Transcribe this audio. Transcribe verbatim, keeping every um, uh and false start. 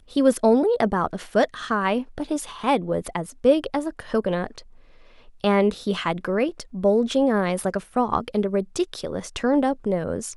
He was only about a foot high, but his head was as big as a coconut. And he had great bulging eyes like a frog and a ridiculous turned-up nose.